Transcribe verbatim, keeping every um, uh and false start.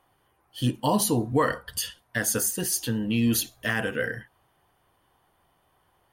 He also worked as assistant news editor.